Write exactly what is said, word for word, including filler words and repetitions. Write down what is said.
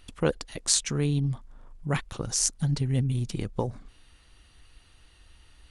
desperate, extreme, reckless and irremediable.